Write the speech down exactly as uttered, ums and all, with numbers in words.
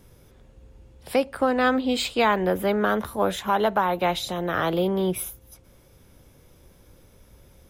فکر کنم هیچکی اندازه من خوشحال برگشتن علی نیست.